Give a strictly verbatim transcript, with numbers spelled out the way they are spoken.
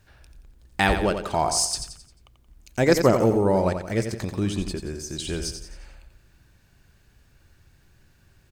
at what cost? I guess my overall, like, I guess the conclusion to this is just